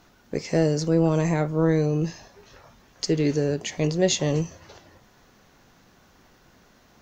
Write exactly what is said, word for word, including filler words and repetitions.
because we want to have room to do the transmission.